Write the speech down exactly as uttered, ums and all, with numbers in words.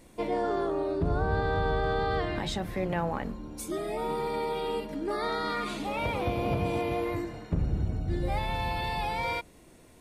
I shall fear no one. Take my hand.